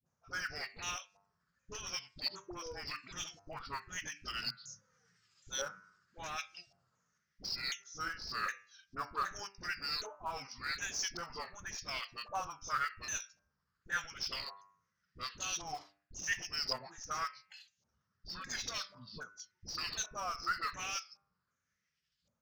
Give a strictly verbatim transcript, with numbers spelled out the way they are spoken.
Sem voltar, todas as preocupações aqui no conjunto vinte e três, né? quatro, cinco, seis, sete. Eu pergunto primeiro aos líderes se temos algum destaque. Deputado do Sargento Neto, tem algum destaque? Deputado Chico Mendes, algum destaque? Senhor destaque, senhor deputado, sem debate.